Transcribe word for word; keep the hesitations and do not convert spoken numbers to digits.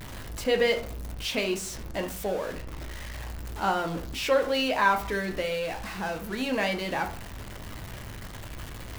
Tibbet, Chase, and Ford. Um, shortly after they have reunited, after